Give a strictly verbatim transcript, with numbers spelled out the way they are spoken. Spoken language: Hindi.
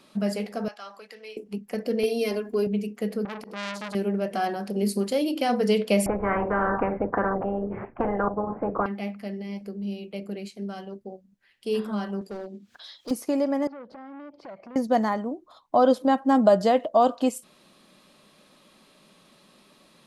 बजट का बताओ, कोई तुम्हें दिक्कत तो नहीं है? अगर कोई भी दिक्कत होगी तो तुम जरूर बताना। तुमने सोचा है कि क्या बजट कैसे जाएगा, कैसे करोगे, किन लोगों से कांटेक्ट करना है तुम्हें, डेकोरेशन वालों को, केक वालों हाँ, को? इसके लिए मैंने सोचा है मैं एक चेकलिस्ट बना लूं और उसमें अपना बजट और किस